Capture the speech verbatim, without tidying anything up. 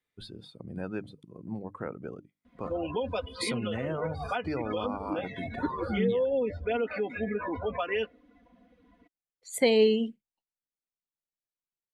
I mean, that gives more credibility. But so now, still a lot of details. Sei.